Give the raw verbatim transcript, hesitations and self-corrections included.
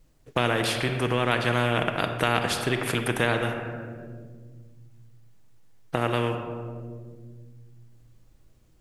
ادفع لي عشرين دولار عشان أ- اشترك في البتاع ده. تعالى.